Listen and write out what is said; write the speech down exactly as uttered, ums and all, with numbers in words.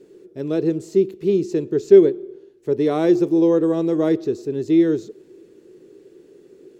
and let him seek peace and pursue it. For the eyes of the Lord are on the righteous, and his ears